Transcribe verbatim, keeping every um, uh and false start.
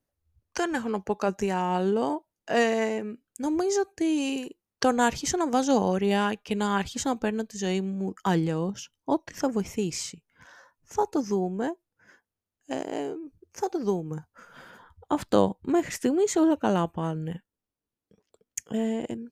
Δεν έχω να πω κάτι άλλο. Ε, νομίζω ότι το να αρχίσω να βάζω όρια και να αρχίσω να παίρνω τη ζωή μου αλλιώς, ότι θα βοηθήσει. Θα το δούμε. Ε, θα το δούμε. Αυτό. Μέχρι στιγμής όλα καλά πάνε. Ε,